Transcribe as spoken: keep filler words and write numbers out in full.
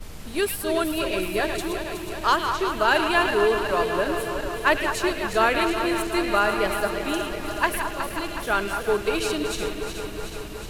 یُس سون یہِ ایریا چھُ اَتھ چھِ واریاہ روڈ پرابلمز اَتہِ چھِ گاڑٮ۪ن ہٕنٛز تہِ واریاہ سختی اَسہِ پبلک ٹرانسپوٹیشن چھِ